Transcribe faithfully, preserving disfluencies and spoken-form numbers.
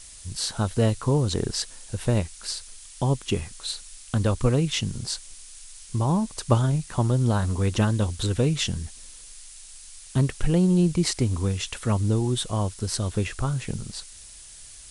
have their causes, effects, objects, and operations, marked by common language and observation, and plainly distinguished from those of the selfish passions.